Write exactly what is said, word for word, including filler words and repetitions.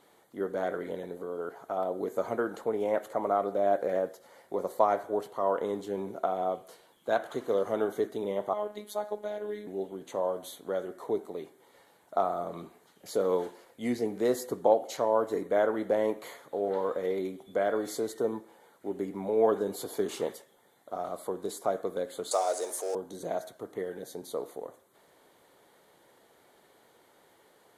your battery and inverter. Uh, with one hundred twenty amps coming out of that, at with a five horsepower engine, uh, that particular one hundred fifteen amp hour deep cycle battery will recharge rather quickly. Um, so using this to bulk charge a battery bank or a battery system will be more than sufficient uh, for this type of exercise and for disaster preparedness and so forth.